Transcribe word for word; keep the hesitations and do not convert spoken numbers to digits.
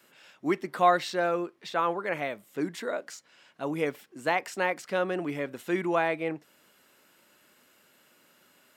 With the car show, Sean, we're going to have food trucks. Uh, we have Zach Snacks coming. We have the food wagon.